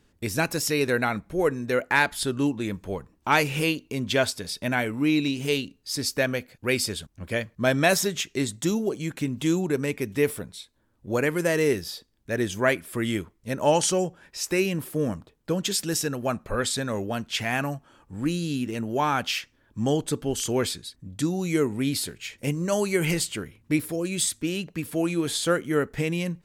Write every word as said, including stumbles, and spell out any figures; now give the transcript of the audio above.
It's not to say they're not important. They're absolutely important. I hate injustice, and I really hate systemic racism, okay? My message is do what you can do to make a difference, whatever that is, that is right for you. And also, stay informed. Don't just listen to one person or one channel. Read and watch multiple sources. Do your research and know your history. Before you speak, before you assert your opinion,